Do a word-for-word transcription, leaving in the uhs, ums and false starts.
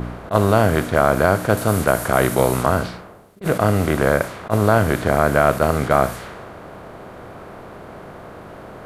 Allahü Teala katında kaybolmaz. Bir an bile Allahü Teala'dan gafil